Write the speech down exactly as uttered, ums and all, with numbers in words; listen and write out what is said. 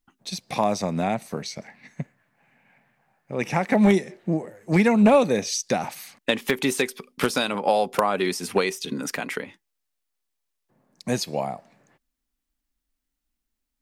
Just pause on that for a sec. Like, how come we we don't know this stuff? And fifty-six percent of all produce is wasted in this country. It's wild.